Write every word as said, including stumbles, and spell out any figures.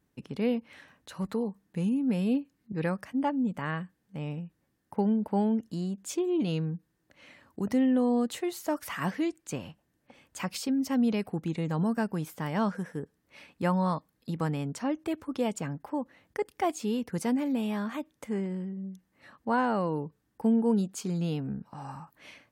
되기를 저도 매일매일 노력한답니다. 네, 공공이칠님. 오늘로 출석 사흘째. 작심삼일의 고비를 넘어가고 있어요. 흐흐. 영어 이번엔 절대 포기하지 않고 끝까지 도전할래요. 하트. 와우. 공공이칠님. 어,